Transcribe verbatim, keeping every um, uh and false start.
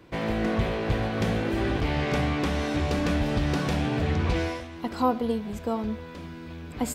I can't believe he's gone.